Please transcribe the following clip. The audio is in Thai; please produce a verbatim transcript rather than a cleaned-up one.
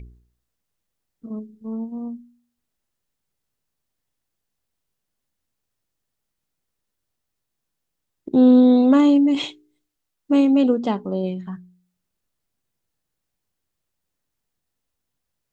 อ๋ออืมไม่ไม่ไม่ไม่รู้จักเลยค่ะ